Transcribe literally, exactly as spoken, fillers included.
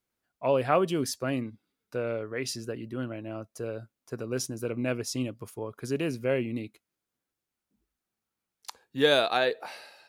Ollie, how would you explain the races that you're doing right now to, to the listeners that have never seen it before? Because it is very unique. Yeah, I